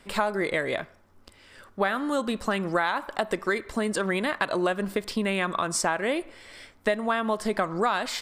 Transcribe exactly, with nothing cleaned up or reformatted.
Calgary area. Wham will be playing Wrath at the Great Plains Arena at eleven fifteen a m on Saturday. Then Wham will take on Rush